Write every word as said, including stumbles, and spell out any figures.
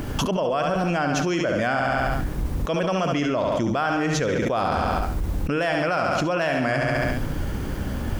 เขาก็บอกว่าถ้าทำงานช่วยแบบนี้ก็ไม่ต้องมาบินหรอกอยู่บ้านเฉยๆดีกว่ามันแรงไหมล่ะคิดว่าแรงไหม